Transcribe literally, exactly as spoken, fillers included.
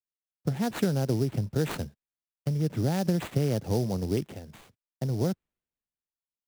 Perhaps you're not a weekend person, and you'd rather stay at home on weekends and work